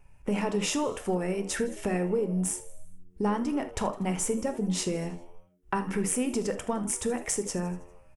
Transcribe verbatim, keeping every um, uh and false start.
They had a short voyage with fair winds, landing at Totnes in Devonshire, and proceeded at once to Exeter,